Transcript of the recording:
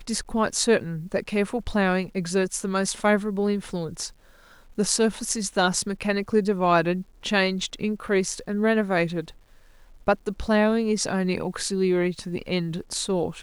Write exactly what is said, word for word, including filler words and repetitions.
It is quite certain that careful ploughing exerts the most favourable influence. The surface is thus mechanically divided, changed, increased, and renovated, but the ploughing is only auxiliary to the end sought.